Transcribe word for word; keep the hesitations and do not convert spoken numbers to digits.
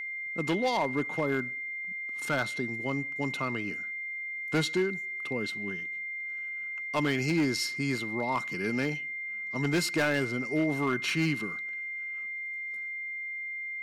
The law required fasting one one time a year. This dude, twice a week. I mean, he is he is a rocket, isn't he? I mean, this guy is an overachiever.